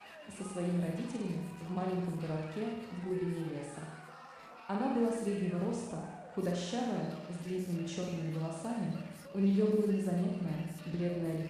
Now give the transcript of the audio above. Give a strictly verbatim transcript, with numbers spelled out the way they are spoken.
со своими родителями в маленьком городке в глубине леса. Она была среднего роста, худощавая, с длинными черными волосами, у нее было незаметное, бледное лицо.